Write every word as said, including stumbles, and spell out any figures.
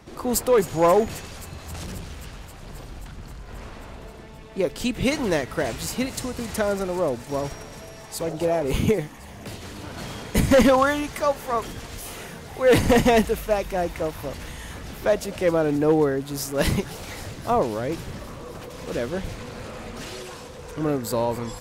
Cool story, bro. Yeah, keep hitting that crap. Just hit it two or three times in a row, bro. So I can get out of here. Where did he come from? Where did the fat guy come from? The fat chick came out of nowhere, just like, alright. Whatever. I'm gonna absolve him.